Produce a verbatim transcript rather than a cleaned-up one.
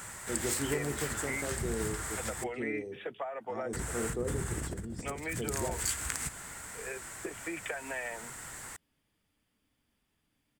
θα πολύ σε πάρα πολλά νομίζω τεθήκανε